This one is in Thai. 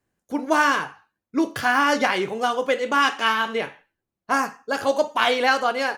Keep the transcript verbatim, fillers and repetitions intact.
คุณว่าลูกค้าใหญ่ของเราก็เป็นไอ้บ้ากามเนี่ยฮะแล้วเขาก็ไปแล้วตอนเนี้ย